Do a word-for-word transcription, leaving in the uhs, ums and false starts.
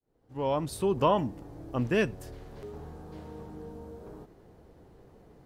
Bro, I'm so dumb. I'm dead.